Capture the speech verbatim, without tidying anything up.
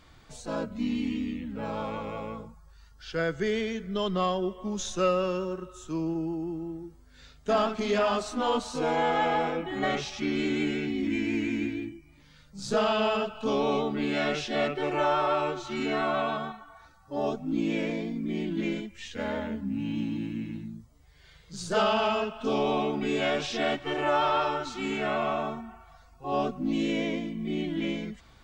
sadila, še vedno na oku srcu, tak jasno se blešči. Zato mi je še dražja, od nje mi lepše ni. Zato mi je še dražja, od nje mi lepše.